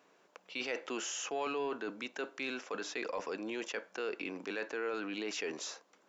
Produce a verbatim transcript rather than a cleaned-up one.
He had to swallow the bitter pill for the sake of a new chapter in bilateral relations.